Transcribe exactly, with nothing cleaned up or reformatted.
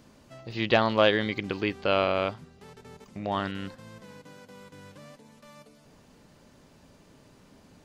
If you download Lightroom, you can delete the one